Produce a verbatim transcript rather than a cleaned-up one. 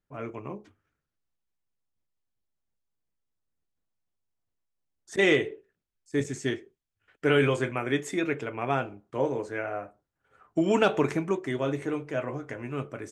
o algo, ¿no? Sí, sí, sí, sí. Pero los del Madrid sí reclamaban todo, o sea, hubo una, por ejemplo, que igual dijeron que a Roja, que a mí no me pareció